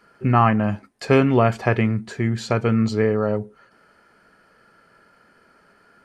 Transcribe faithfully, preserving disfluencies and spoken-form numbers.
Niner, turn left heading two seven zero.